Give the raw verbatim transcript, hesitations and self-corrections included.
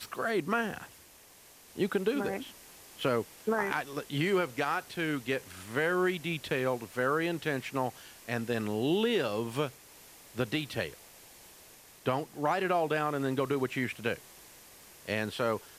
grade math. You can do right. this. So right. I, you have got to get very detailed, very intentional, and then live the detail. Don't write it all down and then go do what you used to do. And so